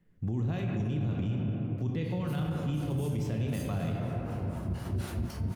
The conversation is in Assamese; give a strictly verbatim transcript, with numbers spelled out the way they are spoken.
বুঢ়াই গুণি ভাবি পুতেকৰ নাম কি থব বিচাৰি নেপায়